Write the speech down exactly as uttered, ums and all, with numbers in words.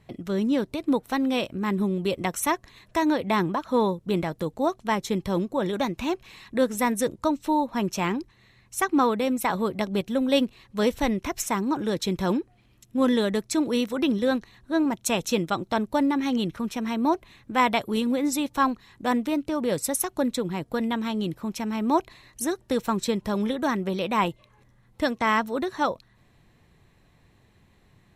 với nhiều tiết mục văn nghệ, màn hùng biện đặc sắc, ca ngợi Đảng, Bác Hồ, biển đảo Tổ quốc và truyền thống của Lữ đoàn thép được dàn dựng công phu hoành tráng. Sắc màu đêm dạ hội đặc biệt lung linh với phần thắp sáng ngọn lửa truyền thống. Nguồn lửa được Trung úy Vũ Đình Lương, gương mặt trẻ triển vọng toàn quân năm hai nghìn không trăm hai mươi mốt và Đại úy Nguyễn Duy Phong, đoàn viên tiêu biểu xuất sắc Quân chủng Hải quân năm hai nghìn không trăm hai mươi mốt, rước từ phòng truyền thống Lữ đoàn về lễ đài. Thượng tá Vũ Đức Hậu,